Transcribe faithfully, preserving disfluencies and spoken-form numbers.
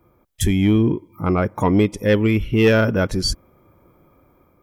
to you, and I commit every hair that is